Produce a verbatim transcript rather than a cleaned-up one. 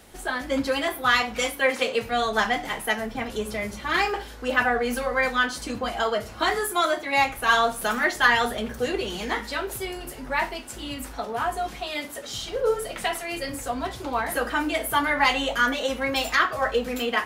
Then join us live this Thursday, April eleventh at seven p m Eastern Time. We have our Resort Wear Launch two point oh with tons of small to three X L summer styles, including jumpsuits, graphic tees, palazzo pants, shoes, accessories, and so much more. So come get summer ready on the Avery May app or avery may dot